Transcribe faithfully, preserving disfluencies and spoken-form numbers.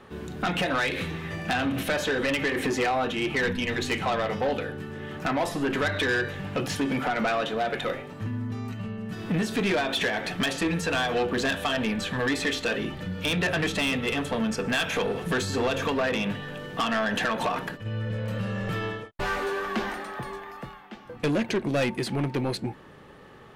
I'm Ken Wright, and I'm a professor of integrated physiology here at the University of Colorado Boulder. I'm also the director of the Sleep and Chronobiology Laboratory. In this video abstract, my students and I will present findings from a research study aimed at understanding the influence of natural versus electrical lighting on our internal clock. Electric light is one of the most